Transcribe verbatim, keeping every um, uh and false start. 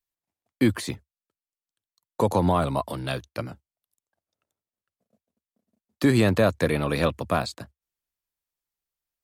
Yksi. Koko maailma on näyttämö. Tyhjään teatteriin oli helppo päästä.